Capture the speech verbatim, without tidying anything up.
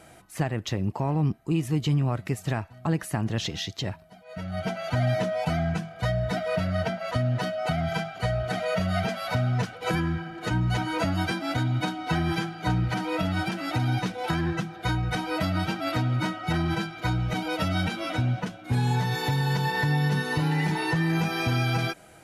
Sarajevčevim kolom u izvođenju orkestra Aleksandra Šišića.